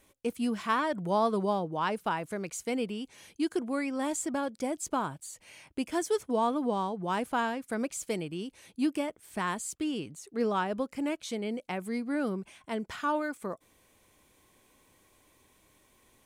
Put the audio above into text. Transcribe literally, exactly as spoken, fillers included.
If you had wall-to-wall Wi-Fi from Xfinity, you could worry less about dead spots. Because with wall-to-wall Wi-Fi from Xfinity, you get fast speeds, reliable connection in every room, and power for